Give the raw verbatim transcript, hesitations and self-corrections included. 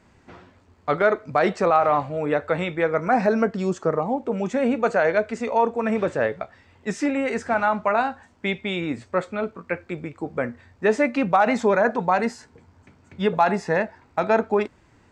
अगर बाइक चला रहा हूँ या कहीं भी अगर मैं हेलमेट यूज़ कर रहा हूँ तो मुझे ही बचाएगा, किसी और को नहीं बचाएगा। इसीलिए इसका नाम पड़ा पीपीईज, पर्सनल प्रोटेक्टिव इक्विपमेंट। जैसे कि बारिश हो रहा है तो बारिश, ये बारिश है, अगर कोई